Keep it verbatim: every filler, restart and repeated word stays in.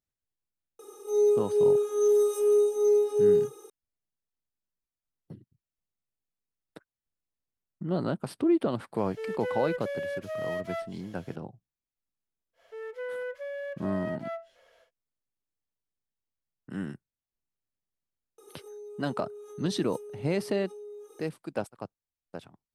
そうそう。うん。まあなんかストリートの服は結構可愛かったりするから俺別にいいんだけど。うん。うん。なんか、むしろ平成って服ダサかったじゃん。